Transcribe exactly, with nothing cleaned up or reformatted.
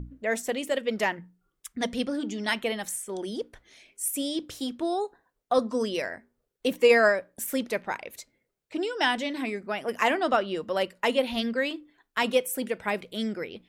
there are studies that have been done that people who do not get enough sleep see people uglier if they're sleep deprived. Can you imagine how you're going, like, I don't know about you, but like I get hangry, I get sleep deprived angry.